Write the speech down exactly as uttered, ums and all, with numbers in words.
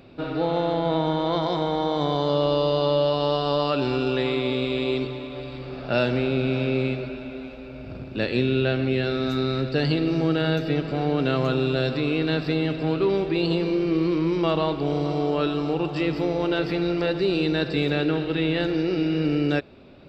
الضالين آمين. لئن لم ينته المنافقون والذين في قلوبهم مرض والمرجفون في المدينة لنغرينك